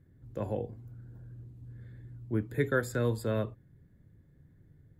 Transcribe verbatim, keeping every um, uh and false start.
the hole. We pick ourselves up,